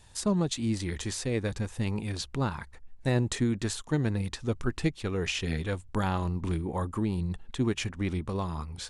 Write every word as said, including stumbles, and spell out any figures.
So much easier to say that a thing is black than to discriminate the particular shade of brown, blue, or green to which it really belongs.